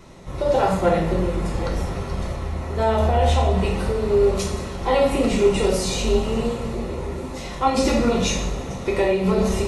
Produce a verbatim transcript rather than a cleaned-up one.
Tot transparentă, nu express. Dar pare așa un pic... Are un film jucios și am niște blugi pe care îi văd